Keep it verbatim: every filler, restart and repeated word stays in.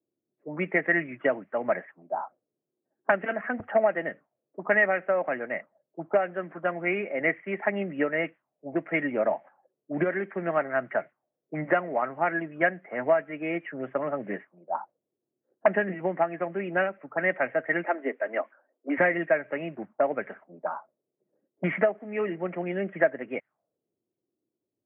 중비 태세를 유지하고 있다고 말했습니다. 한편 한국 청와대는 북한의 발사와 관련해 국가안전보장회의 엔에스씨 상임위원회 긴급회의를 열어 우려를 표명하는 한편 긴장 완화를 위한 대화 재개의 중요성을 강조했습니다. 한편 일본 방위성도 이날 북한의 발사체를 탐지했다며 미사일일 가능성이 높다고 밝혔습니다. 기시다 후미오 일본 총리는 기자들에게